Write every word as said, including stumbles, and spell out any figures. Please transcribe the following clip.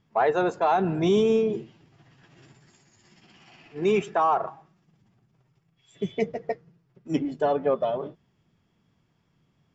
भाई साहब इसका है नी नी स्टार। नी स्टार क्या होता है भाई?